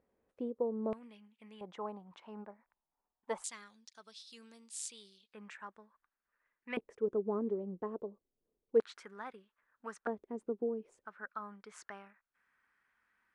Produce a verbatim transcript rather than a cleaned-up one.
feeble moaning in the adjoining chamber, the sound of a human sea in trouble, mixed with a wandering babble, which to Letty was but as the voice of her own despair.